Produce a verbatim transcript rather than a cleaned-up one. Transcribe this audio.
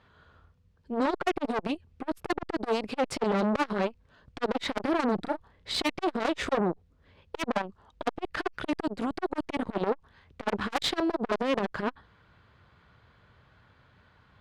নৌকাটি যদি প্রস্তাবিত দৈর্ঘ্যের চেয়ে লম্বা হয় তবে সাধারণত সেটি হয় সরু এবং অপেক্ষাকৃত দ্রুত গতির হলেও তার ভারসাম্য বজায় রাখা